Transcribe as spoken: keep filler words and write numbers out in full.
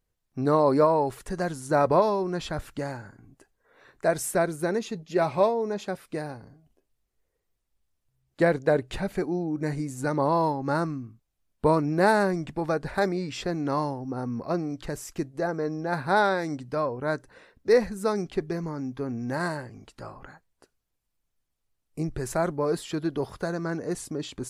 نایافته در زبانش افگند، در سرزنش جهانش افگند. گر در کف او نهی زمامم، با ننگ بود همیشه نامم. آن کس که دم نهنگ دارد، به زان که بماند و ننگ دارد. این پسر باعث شده دختر من اسمش به